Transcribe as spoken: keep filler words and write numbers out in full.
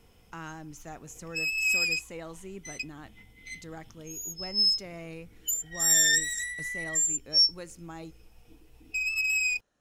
Um, so that was sort of sort of salesy, but not directly. Wednesday was a salesy, uh, was my